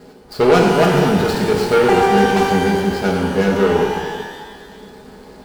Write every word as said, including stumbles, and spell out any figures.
So one, one thing just to get started with making convincing sounding banjo